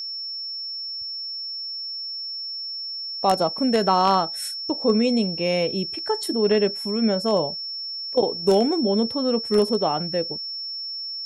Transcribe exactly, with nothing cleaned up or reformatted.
맞아. 근데 나 또 고민인 게 이 피카츄 노래를 부르면서 또 너무 모노톤으로 불러서도 안 되고